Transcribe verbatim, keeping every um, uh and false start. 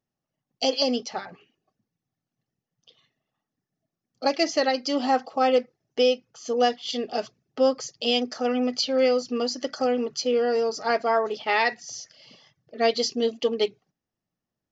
at any time. Like I said, I do have quite a big selection of books and coloring materials. Most of the coloring materials I've already had, and I just moved them to